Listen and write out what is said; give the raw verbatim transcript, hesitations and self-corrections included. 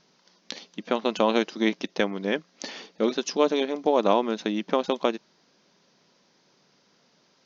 이평선, 정항선이 두 개 있기 때문에 여기서 추가적인 횡보가 나오면서 이평선까지